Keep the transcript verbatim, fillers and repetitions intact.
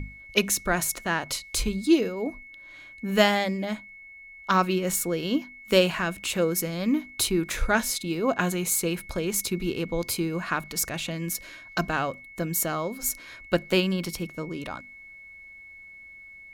expressed that to you, then obviously they have chosen to trust you as a safe place to be able to have discussions about themselves, but they need to take the lead on.